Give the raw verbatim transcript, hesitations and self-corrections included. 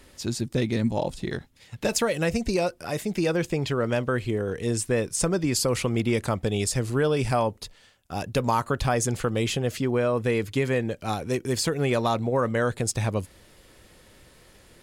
as if they get involved here. That's right. And I think the uh, I think the other thing to remember here is that some of these social media companies have really helped uh, democratize information, if you will. They've given uh, they, they've certainly allowed more Americans to have a